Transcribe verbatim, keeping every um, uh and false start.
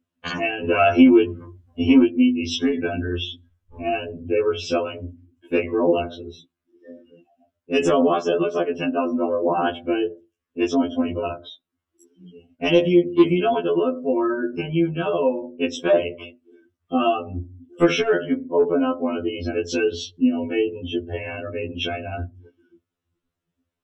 and uh, he would he would meet these street vendors, and they were selling fake Rolexes. It's a watch that looks like a ten thousand dollar watch, but it's only twenty bucks. And if you if you know what to look for, then you know it's fake. Um, for sure, if you open up one of these and it says, you know, made in Japan or made in China,